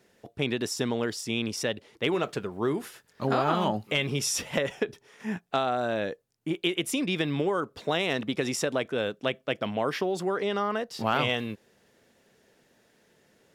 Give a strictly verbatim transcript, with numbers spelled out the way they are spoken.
painted a similar scene. He said they went up to the roof. Oh, wow. And he said uh, it, it seemed even more planned because he said like the like like the marshals were in on it. Wow. And